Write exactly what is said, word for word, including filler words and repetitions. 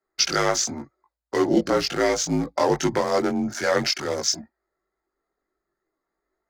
Straßen: Europastraßen, Autobahnen, Fernstraßen.